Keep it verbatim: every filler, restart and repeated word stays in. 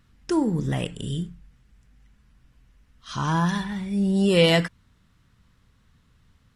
杜垒。寒夜